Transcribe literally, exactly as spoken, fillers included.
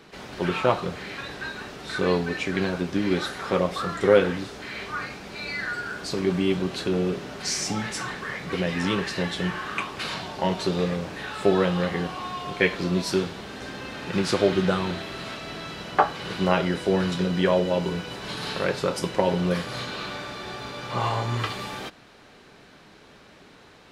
of the shotgun. So what you're gonna have to do is cut off some threads so you'll be able to seat the magazine extension onto the fore end right here. Okay, because it needs to it needs to hold it down. If not, your fore end's gonna be all wobbly. All right, so that's the problem there. Um.